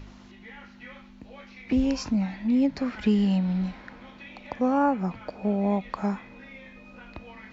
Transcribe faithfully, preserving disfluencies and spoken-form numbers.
песня нету времени клава кока